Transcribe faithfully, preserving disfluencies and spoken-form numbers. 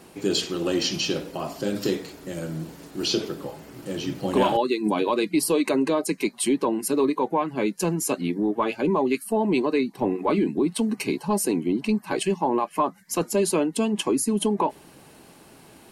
this relationship authentic and reciprocal, as you point out. 我認為我哋必須更加積極主動，使到呢個關係真實而互惠。喺貿易方面，我哋同委員會中嘅其他成員已經提出一項立法，實際上將取消中國